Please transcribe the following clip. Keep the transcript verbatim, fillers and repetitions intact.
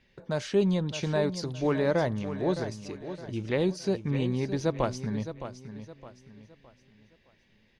Отношения начинаются в более раннем возрасте и являются менее безопасными.